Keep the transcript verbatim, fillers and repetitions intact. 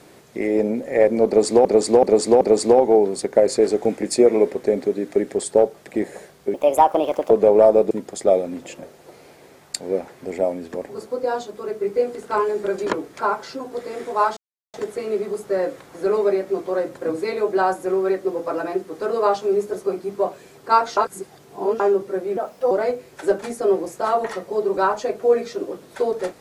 In eden od razlog, razlog, razlog, razlogov, zakaj se je zakompliciralo potem tudi pri postopkih, v teh zakonih je to, da vlada ni poslala nič ne, v državni zbor. Gospod Janša, torej pri tem fiskalnem pravilu, kakšno potem po vaši oceni, vi boste zelo verjetno torej prevzeli oblast, zelo verjetno bo parlament potrdil vašo ministrsko ekipo, kakšno pravilo, torej zapisano v ustavo, kako drugače, kolikšen odstotek